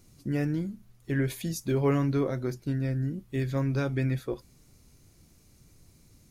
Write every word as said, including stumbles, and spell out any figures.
Gnani est le fils de Rolando Agostiniani et Wanda Beneforte.